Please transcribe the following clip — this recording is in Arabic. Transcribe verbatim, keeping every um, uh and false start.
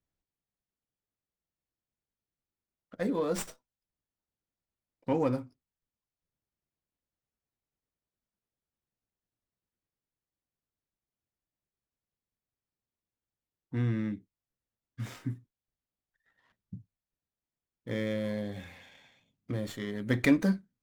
ايوه يا اسطى، هو ده. امم. إيه. ماشي، بك انت.